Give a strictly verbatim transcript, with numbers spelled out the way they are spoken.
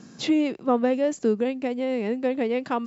trip from Vegas to Grand Canyon and then Grand Canyon come